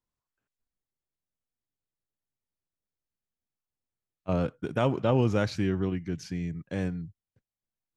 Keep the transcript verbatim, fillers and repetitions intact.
Uh, th- that that was actually a really good scene, and